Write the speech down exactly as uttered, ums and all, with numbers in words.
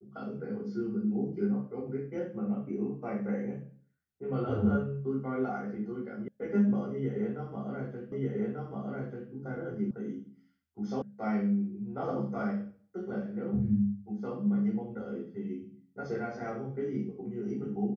Ừ, tại hồi xưa mình muốn kiểu nó có một cái kết mà nó kiểu toàn vẹn á, nhưng mà lớn Ờ, lên tôi coi lại thì tôi cảm giác cái cách mở như vậy á, nó mở ra cho như vậy á, nó mở ra cho chúng ta rất là nhiều thị. Cuộc sống toàn, nó là bất toàn, tức là nếu ừ, cuộc sống mà như mong đợi thì nó sẽ ra sao đúng không, cái gì mà cũng như ý mình muốn.